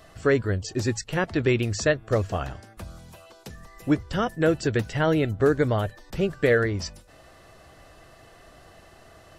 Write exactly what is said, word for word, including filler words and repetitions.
fragrance is its captivating scent profile. With top notes of Italian bergamot, pink berries,